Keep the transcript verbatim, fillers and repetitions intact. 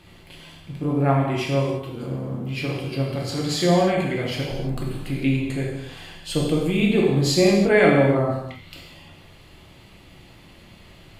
il programma di Cerotto già in terza versione, che vi lascerò comunque tutti i link sotto il video come sempre. Allora,